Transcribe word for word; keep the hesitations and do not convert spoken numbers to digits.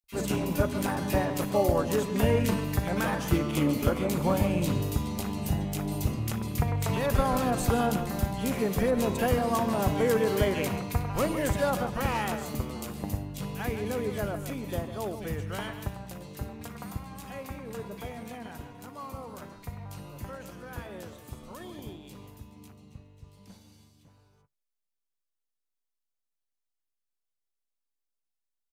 The Kentucky nights at the forge, just me and my chicken plucking queen. Get on out, son. You can pin the tail on a bearded lady. Win yourself a prize. Now you know you gotta feed that goldfish, right? Hey, you with the bandana, come on over. The first try is free.